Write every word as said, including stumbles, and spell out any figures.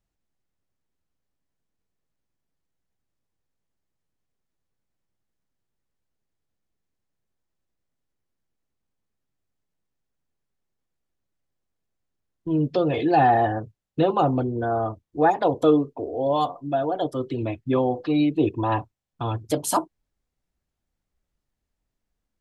Ừ, tôi nghĩ là nếu mà mình ờ, quá đầu tư của bà quá đầu tư tiền bạc vô cái việc mà ờ, chăm sóc